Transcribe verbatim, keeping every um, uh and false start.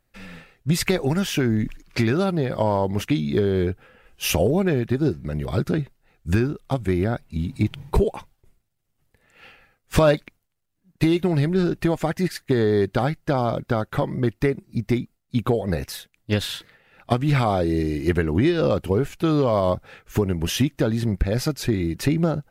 Vi skal undersøge glæderne og måske øh, sorgerne, det ved man jo aldrig, ved at være i et kor. Frederik, det er ikke nogen hemmelighed. Det var faktisk øh, dig, der, der kom med den idé i går nat. Yes. Og vi har øh, evalueret og drøftet og fundet musik, der ligesom passer til temaet.